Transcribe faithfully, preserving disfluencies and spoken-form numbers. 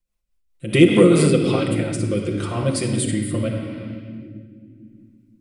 Now, Data Bros is a podcast about the comics industry from an